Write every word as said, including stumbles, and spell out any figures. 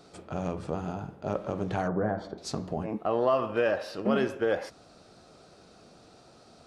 of, uh, of entire breast at some point. I love this. What is this?